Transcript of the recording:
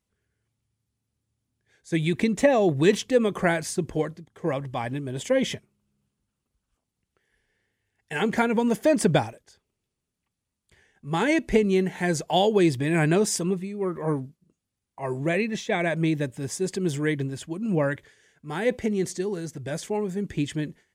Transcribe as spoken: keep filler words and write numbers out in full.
So you can tell which Democrats support the corrupt Biden administration. And I'm kind of on the fence about it. My opinion has always been, and I know some of you are, are, are ready to shout at me that the system is rigged and this wouldn't work. My opinion still is the best form of impeachment